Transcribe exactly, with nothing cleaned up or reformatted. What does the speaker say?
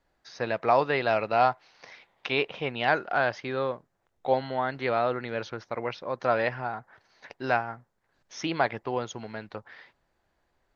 Se le aplaude y la verdad, qué genial ha sido cómo han llevado el universo de Star Wars otra vez a la cima que tuvo en su momento.